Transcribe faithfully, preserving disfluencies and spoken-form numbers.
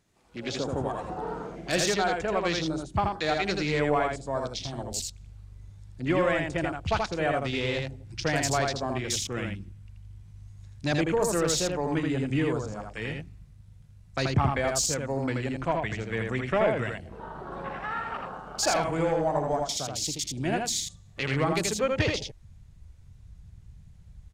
Keep yourself for work. As you know, television is pumped out into the airwaves by the channels, and your antenna plucks it out of the air and translates it onto your screen. Now, because there are several million viewers out there, they pump out several million copies of every program. So if we all want to watch, say, sixty minutes, everyone gets a good picture.